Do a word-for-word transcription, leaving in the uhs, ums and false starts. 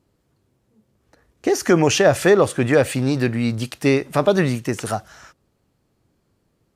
Qu'est-ce que Moshe a fait lorsque Dieu a fini de lui dicter, enfin pas de lui dicter, et cetera.